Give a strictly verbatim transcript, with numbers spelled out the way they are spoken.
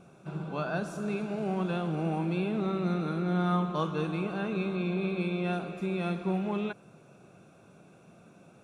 وأسلموا له من قبل أن يأتيكم